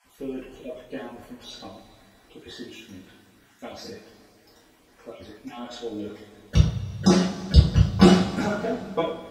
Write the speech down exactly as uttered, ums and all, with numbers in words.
third clock down from start to this instrument. That's it. Close it. Now it's all little. Okay, but